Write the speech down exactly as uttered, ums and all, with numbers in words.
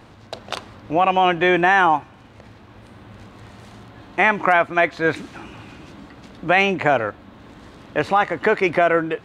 What I'm going to do now, Amcraft makes this vein cutter. It's like a cookie cutter